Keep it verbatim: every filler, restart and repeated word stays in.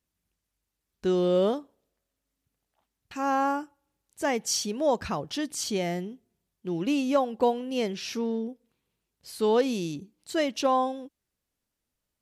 得，他在期末考之前努力用功念书，所以最终